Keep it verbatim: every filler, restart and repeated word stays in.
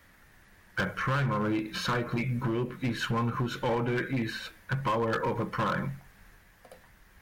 A primary cyclic group is one whose order is a power of a prime.